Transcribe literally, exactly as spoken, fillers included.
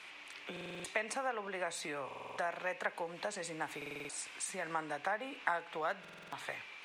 La dispensa de l'obligació de retre comptes és ineficaç si el mandatari ha actuat de bona fe.